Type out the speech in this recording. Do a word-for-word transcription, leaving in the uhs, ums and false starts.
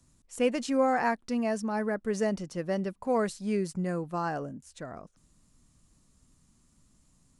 Say that you are acting as my representative and, of course, use no violence, Charles.